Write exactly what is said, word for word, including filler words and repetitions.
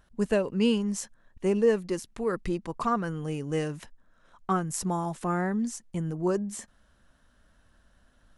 Without means, they lived as poor people commonly live, on small farms in the woods.